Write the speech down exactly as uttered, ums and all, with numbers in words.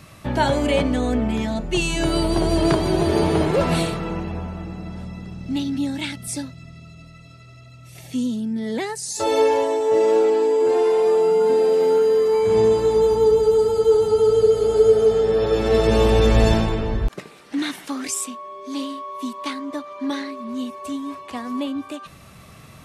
Paure non ne ho più. Nel mio razzo, fin lassù. Ma forse levitando magneticamente